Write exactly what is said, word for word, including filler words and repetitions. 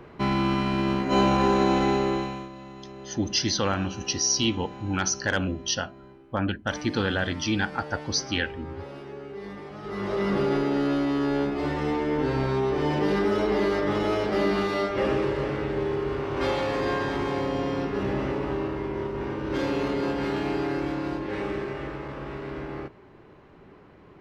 Fu ucciso l'anno successivo in una scaramuccia quando il partito della regina attaccò Stirling.